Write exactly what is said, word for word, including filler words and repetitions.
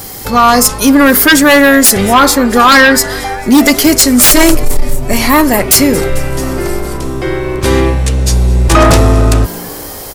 supplies, even refrigerators and washer and dryers. Need the kitchen sink? They have that too.